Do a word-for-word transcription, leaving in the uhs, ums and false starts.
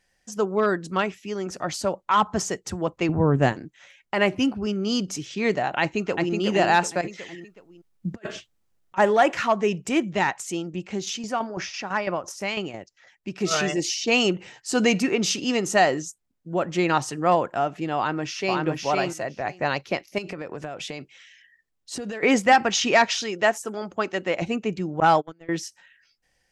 the words, my feelings are so opposite to what they were then. And I think we need to hear that. I think that we think need that, that we, aspect. I think that, I think that we, but I like how they did that scene because she's almost shy about saying it because right. she's ashamed. So they do. And she even says what Jane Austen wrote of, you know, I'm ashamed well, I'm of ashamed, what I said back then. I can't think of it without shame. So there is that, but she actually, that's the one point that they, I think they do well when there's,